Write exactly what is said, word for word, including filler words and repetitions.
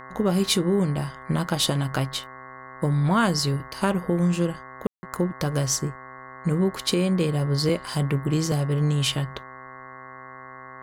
kubaho ekibunda n'akashana kakye. Omu mwazyo tihariho njura kureka obutagasi nibukukyendera buze aha diguri za abiri n'ishatu.